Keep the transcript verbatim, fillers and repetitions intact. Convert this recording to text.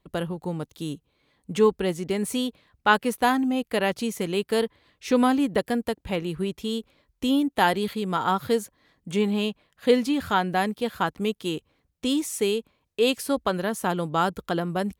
پر حکومت کی جو پریزیڈنسی پاکستان میں کراچی سے لے کر شمالی دکن تک پھیلی ہوئی تھی تین تاریخی مآخذ جنہیں خلجی خاندان کے خاتمے کے تیس سے ایک سو پندرہ سالوں بعد قلم بند